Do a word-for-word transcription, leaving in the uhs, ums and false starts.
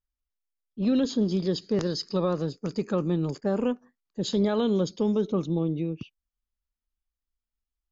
I unes senzilles pedres clavades verticalment al terra que assenyalen les tombes dels monjos.